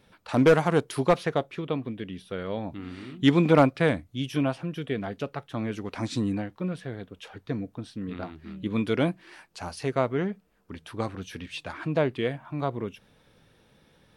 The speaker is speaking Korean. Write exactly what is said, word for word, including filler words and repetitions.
담배를 하루에 두 갑, 세 갑 피우던 분들이 있어요. 음. 이분들한테 이 주나 삼 주 뒤에 날짜 딱 정해주고 당신 이날 끊으세요 해도 절대 못 끊습니다. 음. 이분들은 자, 세 갑을 우리 두 갑으로 줄입시다. 한 달 뒤에 한 갑으로 줄